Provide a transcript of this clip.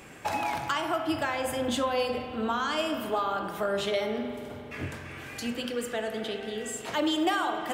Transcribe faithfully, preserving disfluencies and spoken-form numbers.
I hope you guys enjoyed my vlog version. Do you think it was better than J P's? I mean, no.